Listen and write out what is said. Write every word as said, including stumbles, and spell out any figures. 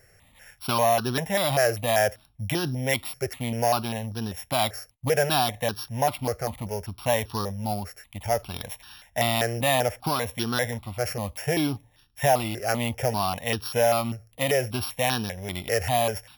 So uh, the Vintera has that good mix between modern and vintage specs with a neck that's much more comfortable to play for most guitar players. And then, of course, the American Professional two Tele, I mean, come on, it's um, it is the standard, really. It has